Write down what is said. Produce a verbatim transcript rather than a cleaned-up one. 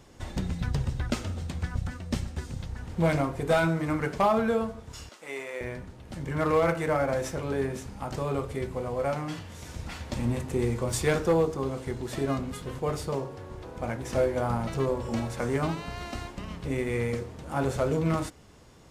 Bueno, ¿qué tal? Mi nombre es Pablo. Eh, en primer lugar quiero agradecerles a todos los que colaboraron en este concierto, todos los que pusieron su esfuerzo para que salga todo como salió. Eh, a los alumnos